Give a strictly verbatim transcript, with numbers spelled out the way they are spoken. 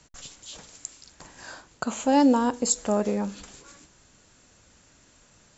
кафе на историю